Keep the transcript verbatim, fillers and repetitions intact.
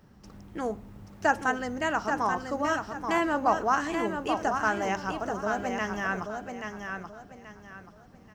หนูจัดฟันเลยไม่ได้หรอคะหมอคือว่าแม่มาบอกว่าให้หนูรีบจัดฟันเลยอะค่ะเพราะหนูต้องเป็นนางงามอะ